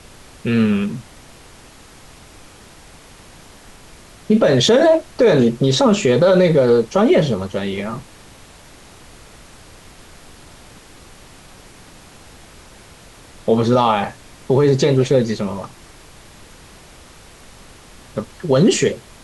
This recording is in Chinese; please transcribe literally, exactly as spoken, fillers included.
嗯，你本身呢？对了，你你上学的那个专业是什么专业啊？我不知道哎，不会是建筑设计什么吧？文学。